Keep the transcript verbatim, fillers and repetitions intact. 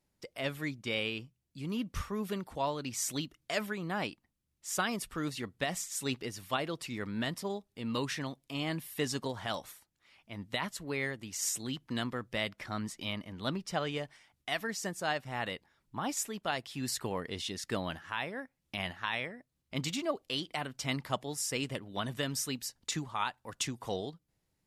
every day, you need proven quality sleep every night. Science proves your best sleep is vital to your mental, emotional, and physical health. And that's where the Sleep Number bed comes in. And let me tell you, ever since I've had it, my sleep I Q score is just going higher and higher. And did you know eight out of ten couples say that one of them sleeps too hot or too cold?